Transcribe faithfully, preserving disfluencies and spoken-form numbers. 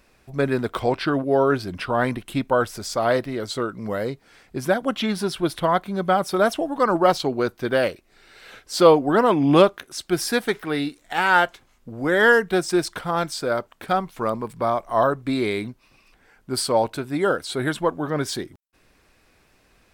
in the culture wars and trying to keep our society a certain way? Is that what Jesus was talking about? So that's what we're going to wrestle with today. So we're going to look specifically at where does this concept come from about our being the salt of the earth. So here's what we're going to see.